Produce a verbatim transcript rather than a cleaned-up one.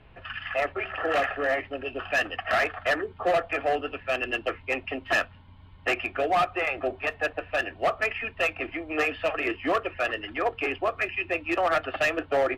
every court granted the defendant, right? Every court can hold the defendant in, in contempt. They could go out there and go get that defendant. What makes you think, if you name somebody as your defendant in your case, what makes you think you don't have the same authority